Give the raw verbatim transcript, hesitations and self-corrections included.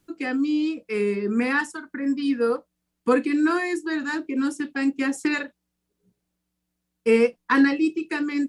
que a mí eh, me ha sorprendido, porque no es verdad que no sepan qué hacer. Eh, analíticamente